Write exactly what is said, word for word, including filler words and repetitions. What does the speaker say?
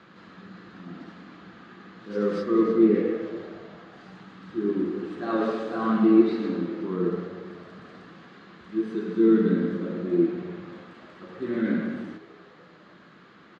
that are appropriate to establish foundation for this observance of the appearance